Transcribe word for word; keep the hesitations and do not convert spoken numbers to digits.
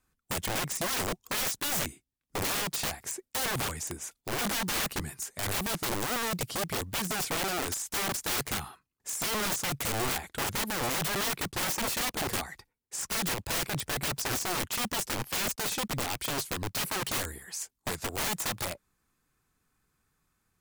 which makes you less busy. Mail checks, invoices, legal documents, and everything you need to keep your business running with Stamps dot com. Seamlessly connect with every major marketplace and shopping cart. Schedule package pickups and see the cheapest and fastest shipping options from different carriers. With rates up to